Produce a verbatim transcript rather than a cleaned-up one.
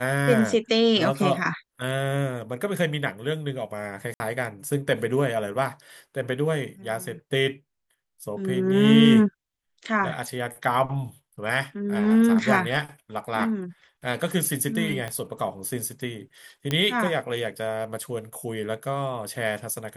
อ่ฟินซิาตี้โอเคแล้วก็ค่ะอ่ามันก็ไม่เคยมีหนังเรื่องหนึ่งออกมาคล้ายๆกันซึ่งเต็มไปด้วยอะไรว่าเต็มไปด้วยอืยาเสพติมดโสอืเภณีมค่ะและอาชญากรรมถูกไหมอือ่ามสามอย่าค่ะงเนี้ยหลักอืมๆอ่าก็คือซินซิตี้อืมไงส่วนประกอบของซินซิตี้ทีนี้ก็อยากค่ะเลยอยากจะมาชวนคุยแล้วก็แชร์ทัศน